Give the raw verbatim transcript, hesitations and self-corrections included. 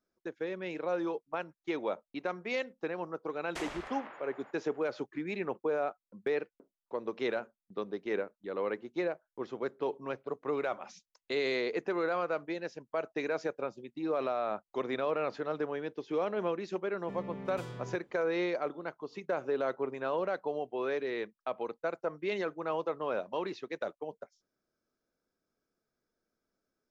F M y Radio Manquehue. Y también tenemos nuestro canal de YouTube para que usted se pueda suscribir y nos pueda ver cuando quiera, donde quiera y a la hora que quiera, por supuesto, nuestros programas. Eh, este programa también es en parte gracias transmitido a la Coordinadora Nacional de Movimiento Ciudadano, y Mauricio Pérez nos va a contar acerca de algunas cositas de la coordinadora, cómo poder eh, aportar también y algunas otras novedades. Mauricio, ¿qué tal? ¿Cómo estás?